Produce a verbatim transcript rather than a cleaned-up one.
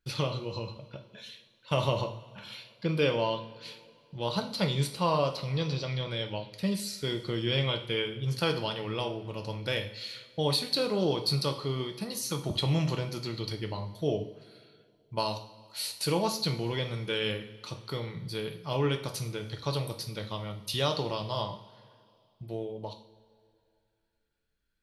하고 근데 막, 막 한창 인스타 작년 재작년에 막 테니스 그 유행할 때 인스타에도 많이 올라오고 그러던데 어 실제로 진짜 그 테니스 복 전문 브랜드들도 되게 많고 막 들어봤을진 모르겠는데 가끔 이제 아울렛 같은데 백화점 같은데 가면 디아도라나 뭐 막